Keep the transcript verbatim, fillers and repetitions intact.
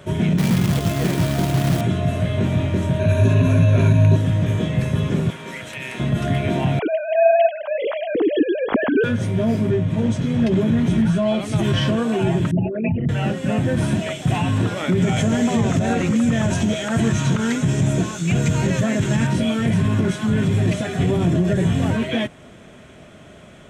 Note we'll be posting the women's results here shortly. On purpose, we determined to better meet as to average time and try to maximize the number of skiers in the second run. We're going to make that.